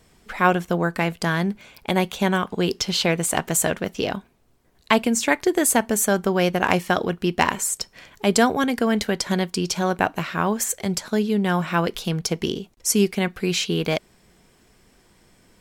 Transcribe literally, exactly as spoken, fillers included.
proud of the work I've done, and I cannot wait to share this episode with you. I constructed this episode the way that I felt would be best. I don't want to go into a ton of detail about the house until you know how it came to be, so you can appreciate it.